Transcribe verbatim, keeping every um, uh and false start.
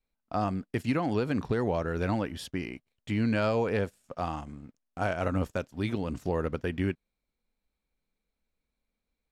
Um, if you don't live in Clearwater, they don't let you speak. Do you know if, um, I, I don't know if that's legal in Florida, but they do it.